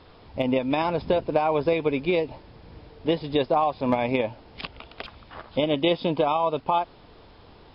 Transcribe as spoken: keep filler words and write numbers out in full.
and the amount of stuff that I was able to get, this is just awesome right here. In addition to all the pot